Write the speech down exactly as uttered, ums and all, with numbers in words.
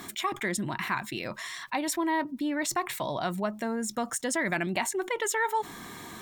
chapters and what have you. I just want to be respectful of what those books deserve, and I'm guessing that they deserve a